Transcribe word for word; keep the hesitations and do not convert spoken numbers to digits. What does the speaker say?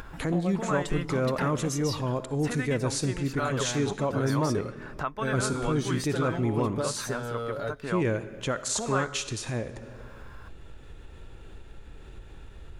Can you drop a girl out of your heart altogether simply because she has got no money? I suppose you did love me once. Here, Jack scratched his head.